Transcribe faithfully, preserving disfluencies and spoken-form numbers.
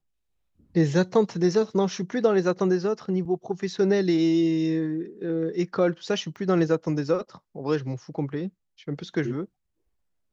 Les attentes des autres? Non, je suis plus dans les attentes des autres. Niveau professionnel et euh, école, tout ça, je suis plus dans les attentes des autres. En vrai, je m'en fous complet. Je fais un peu ce que je veux.